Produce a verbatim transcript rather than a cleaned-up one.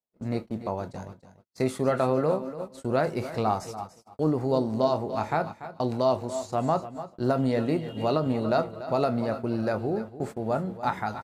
নেকি পাওয়া যায়। সেই সূরাটা হলো সূরা ইখলাস। কুল হুয়াল্লাহু আহাদ আল্লাহুস সামাদ লাম ইয়ালিদ ওয়া লাম ইউলাদ ওয়া লাম ইয়াকুল লাহু কুফুয়ান আহাদ।